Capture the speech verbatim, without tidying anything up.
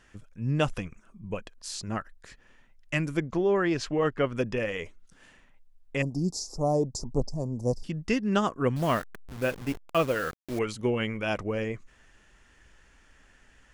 nothing but snark, and the glorious work of the day. And each tried to pretend that he did not remark that the other was going that way.